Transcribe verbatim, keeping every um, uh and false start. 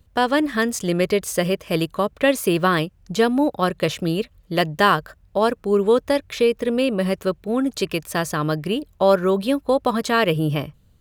Pawan Hans limited सहित helicopter सेवाएँ जम्मू और कश्मीर, लद्दाख और पूर्वोत्तर क्षेत्र में महत्वपूर्ण चिकित्सा सामग्री और रोगियों को पहुँचा रही हैं।